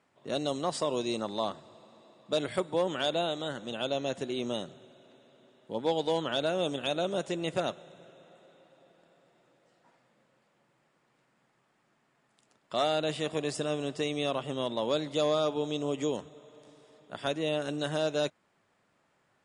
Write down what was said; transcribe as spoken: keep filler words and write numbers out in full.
لأنهم نصروا دين الله، بل حبهم علامة من علامات الإيمان وبغضهم علامة من علامات النفاق. قال شيخ الإسلام ابن تيمية رحمه الله: والجواب من وجوه أحدها أن هذا